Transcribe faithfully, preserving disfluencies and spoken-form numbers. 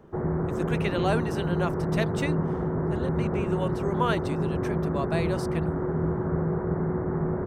If the cricket alone isn't enough to tempt you, then let me be the one to remind you that a trip to Barbados can